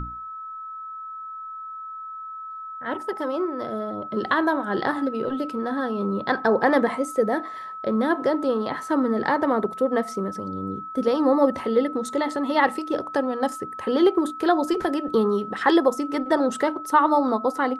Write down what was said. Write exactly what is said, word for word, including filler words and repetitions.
عارفة كمان آه، القعدة مع الأهل بيقولك إنها يعني أنا أو أنا بحس ده إنها بجد يعني أحسن من القعدة مع دكتور نفسي مثلا. يعني تلاقي ماما بتحللك مشكلة عشان هي عارفاكي أكتر من نفسك، تحللك مشكلة بسيطة جدا يعني بحل بسيط جدا، ومشكلة كانت صعبة ومنغصة عليكي